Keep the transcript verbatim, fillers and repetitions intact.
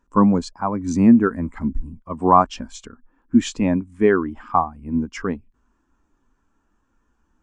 Firm was Alexander and Company of Rochester, who stand very high in the trade.